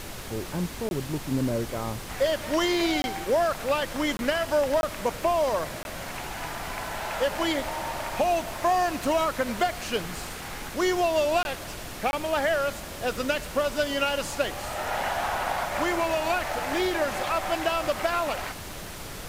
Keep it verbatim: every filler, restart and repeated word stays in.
and forward-looking America. If we work like we've never worked before, if we hold firm to our convictions, we will elect Kamala Harris as the next president of the United States. We will elect leaders up and down the ballot